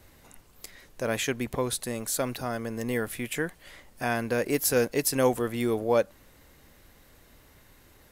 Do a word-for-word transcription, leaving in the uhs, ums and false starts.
that I should be posting sometime in the near future, and uh, it's a it's an overview of what